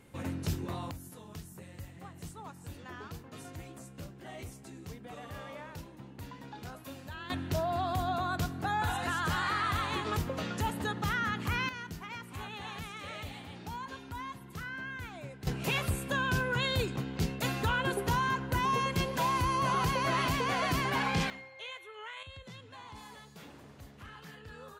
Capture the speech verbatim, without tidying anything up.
What sources now? The streets, the place to we better hurry up. Cause tonight for the first time, just about half past ten, for the first time in history, it's gonna start raining men. It's raining men. Hallelujah.